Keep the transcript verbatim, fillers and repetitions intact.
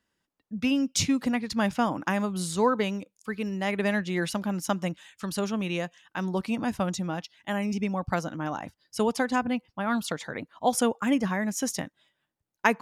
being too connected to my phone. I'm absorbing freaking negative energy or some kind of something from social media. I'm looking at my phone too much and I need to be more present in my life. So what starts happening? My arm starts hurting. Also, I need to hire an assistant. I